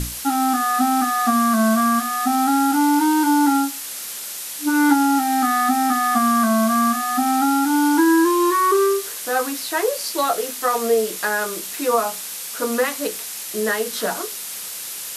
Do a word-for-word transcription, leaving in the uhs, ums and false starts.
So we've changed slightly from the um, pure chromatic nature